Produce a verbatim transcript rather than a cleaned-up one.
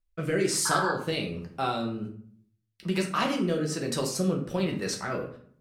a very subtle thing, um, because I didn't notice it until someone pointed this out.